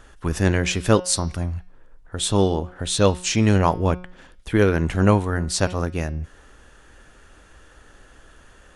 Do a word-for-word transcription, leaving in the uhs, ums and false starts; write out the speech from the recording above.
Within her she felt something. Her soul, herself, she knew not what, thrill and turn over and settle again.